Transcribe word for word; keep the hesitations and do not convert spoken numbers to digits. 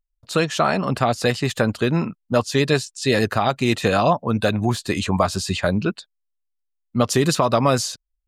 Fahrzeugschein und tatsächlich stand drin Mercedes C L K G T R und dann wusste ich, um was es sich handelt. Mercedes war damals